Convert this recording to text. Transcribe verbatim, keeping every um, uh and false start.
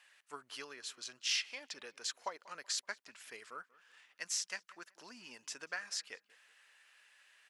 Virgilius was enchanted at this quite unexpected favor, and stepped with glee into the basket.